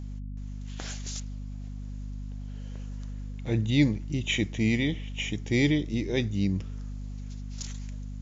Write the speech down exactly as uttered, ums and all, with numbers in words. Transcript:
один и четыре четыре и один